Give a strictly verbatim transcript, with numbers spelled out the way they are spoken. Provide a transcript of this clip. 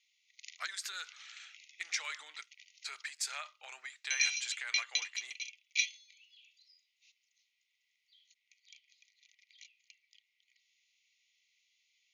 I used to enjoy going to, to Pizza Hut on a weekday and just getting like all you can eat.